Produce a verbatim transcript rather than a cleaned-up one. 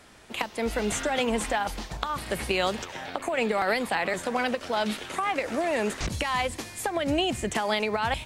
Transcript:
kept him from strutting his stuff off the field. According to our insiders, to one of the club's private rooms. Guys, someone needs to tell Annie Roddick.